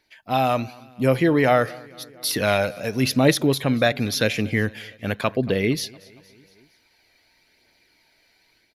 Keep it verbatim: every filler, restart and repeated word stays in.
Um, you know, here we are. t- Uh, at least my school is coming back into session here in a couple days.